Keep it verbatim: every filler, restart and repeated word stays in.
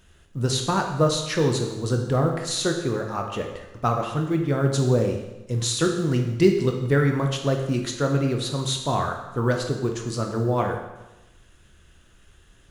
The spot thus chosen was a dark, circular object about a hundred yards away, and certainly did look very much like the extremity of some spar, the rest of which was underwater.